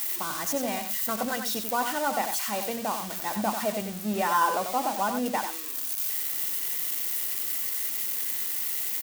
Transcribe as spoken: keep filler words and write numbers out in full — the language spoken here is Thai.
ฟ้าใช่ไหมน้องกำลังคิดว่าถ้าเราแบบใช้เป็นดอกเหมือนแบบดอกไฮเบนเยียแล้วก็แบบว่ามีแบบ